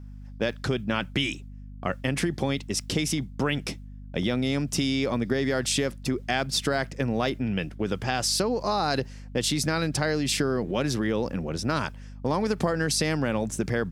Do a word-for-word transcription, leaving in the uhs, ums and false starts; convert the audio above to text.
That could not be. Our entry point is Casey Brink, a young E M T on the graveyard shift to abstract enlightenment with a past so odd that she's not entirely sure what is real and what is not. Along with her partner, Sam Reynolds, the pair